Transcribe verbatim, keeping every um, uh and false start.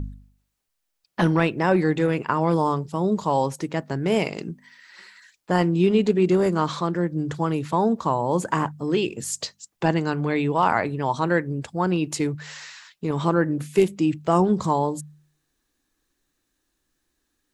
and right now you're doing hour-long phone calls to get them in, then you need to be doing one hundred twenty phone calls at least, depending on where you are, you know, one hundred twenty to, you know, one hundred fifty phone calls